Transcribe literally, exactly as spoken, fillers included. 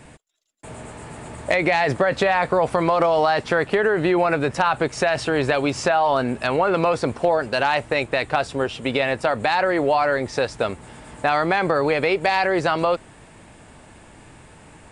Hey guys, Brett Jackerl from Moto Electric, here to review one of the top accessories that we sell, and, and one of the most important that I think that customers should be getting. It's our battery watering system. Now remember, we have eight batteries on most